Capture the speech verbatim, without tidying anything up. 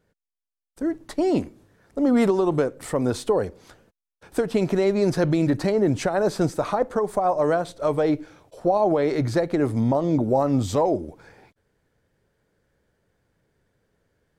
thirteen. Let me read a little bit from this story. thirteen Canadians have been detained in China since the high-profile arrest of a Huawei executive Meng Wanzhou.